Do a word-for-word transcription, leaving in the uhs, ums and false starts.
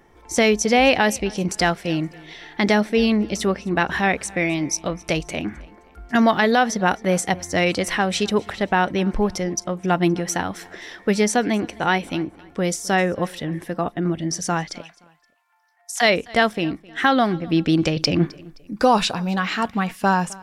So today I was speaking to Delphine, and Delphine is talking about her experience of dating. And what I loved about this episode is how she talked about the importance of loving yourself, which is something that I think was so often forgot in modern society. So, Delphine, how long have you been dating? Gosh, I mean, I had my first